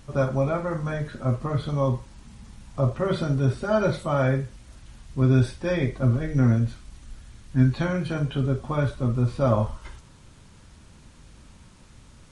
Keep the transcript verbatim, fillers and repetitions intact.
that whatever makes a personal a person dissatisfied with a state of ignorance and turns him to the quest of the self.